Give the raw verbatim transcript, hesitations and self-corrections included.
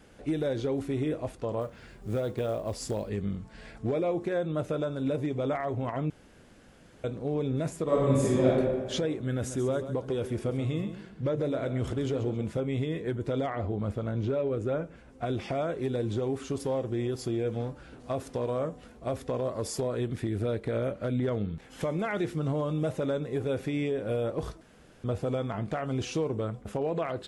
إلى جوفه أفطر ذاك الصائم. ولو كان مثلا الذي بلعه عمد نقول نسر من سواك، شيء من السواك بقي في فمه، بدل أن يخرجه من فمه ابتلعه مثلا، جاوز الحاء إلى الجوف، شو صار بصيامه؟ أفطر أفطر الصائم في ذاك اليوم. فبنعرف من هون مثلا إذا في أخت مثلا عم تعمل الشوربة فوضعت